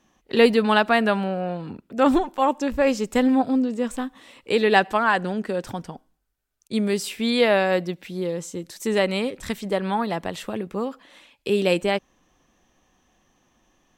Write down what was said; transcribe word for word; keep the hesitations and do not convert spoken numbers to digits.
L'œil de mon lapin est dans mon, dans mon portefeuille. J'ai tellement honte de dire ça. Et le lapin a donc euh, trente ans. Il me suit euh, depuis euh, ces, toutes ces années, très fidèlement. Il n'a pas le choix, le pauvre. Et il a été...